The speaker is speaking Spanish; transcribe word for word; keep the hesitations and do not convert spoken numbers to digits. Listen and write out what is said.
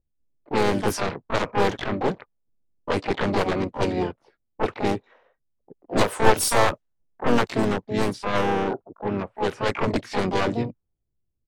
puede empezar para poder cambiar, hay que cambiar la mentalidad, porque la fuerza con la que uno piensa o con la fuerza de convicción de alguien